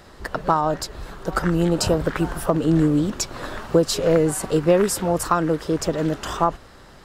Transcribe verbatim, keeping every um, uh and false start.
about the community of the people from Inuit, which is a very small town located in the top